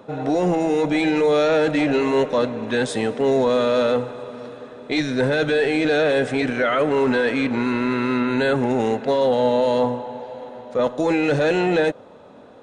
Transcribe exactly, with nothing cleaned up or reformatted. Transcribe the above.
ربه بالواد المقدس طوى اذهب إلى فرعون إنه طغى فقل هل لك